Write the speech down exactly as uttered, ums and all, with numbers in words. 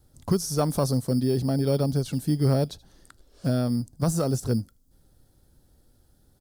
Kurze Zusammenfassung von dir. Ich meine, die Leute haben es jetzt schon viel gehört. Ähm, was ist alles drin?